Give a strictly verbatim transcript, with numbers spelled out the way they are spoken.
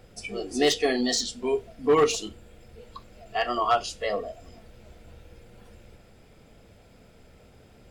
Mister and Missus Boorsen. I don't know how to spell that.